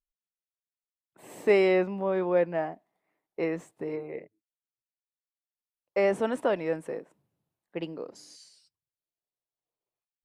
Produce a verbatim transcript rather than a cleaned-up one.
Sí, es muy buena. Este, eh, son estadounidenses, gringos.